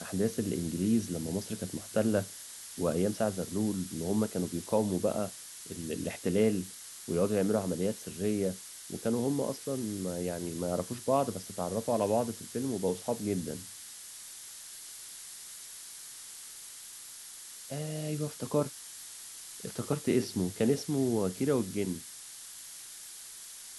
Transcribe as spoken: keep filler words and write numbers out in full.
أحداث الإنجليز لمّا مصر كانت محتلة وأيام سعد زغلول، إن هم كانوا بيقاوموا بقى ال الاحتلال ويقعدوا يعملوا عمليات سرية، وكانوا هم أصلًا ما يعني ما يعرفوش بعض، بس اتعرّفوا على بعض في الفيلم وبقوا صحاب جدًا. أيوه افتكرت، افتكرت اسمه، كان اسمه كيرة والجن.